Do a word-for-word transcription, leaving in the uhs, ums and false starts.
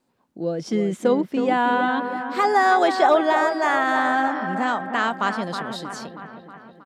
我是 Sophia，Hello， 我是欧拉拉。你看，大家发现了什么事情？